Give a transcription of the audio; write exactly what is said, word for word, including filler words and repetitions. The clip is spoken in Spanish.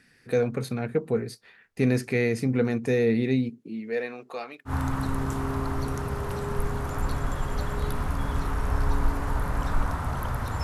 cada un personaje, pues tienes que simplemente ir y, y ver en un cómic.